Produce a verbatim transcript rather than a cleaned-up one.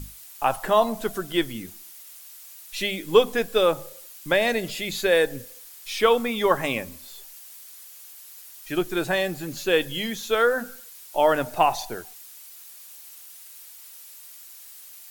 I've come to forgive you." She looked at the man and she said, "Show me your hands." She looked at his hands and said, "You, sir, are an imposter."